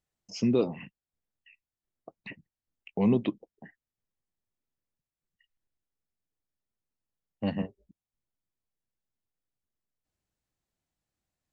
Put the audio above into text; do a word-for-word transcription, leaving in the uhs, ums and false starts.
Aslında onu du- Hı hı.